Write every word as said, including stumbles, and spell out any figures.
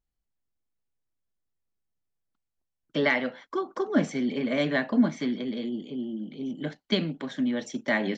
Claro. ¿Có cómo es el el ahí va, cómo es el el el el el los tempos universitarios?